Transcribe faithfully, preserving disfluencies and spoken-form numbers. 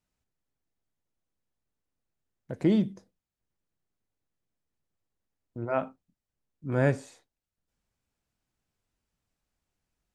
اكيد. لا. ماشي.